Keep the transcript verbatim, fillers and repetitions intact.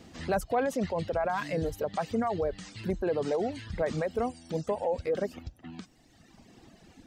las cuales encontrará en nuestra página web doble u doble u doble u punto ride metro punto org.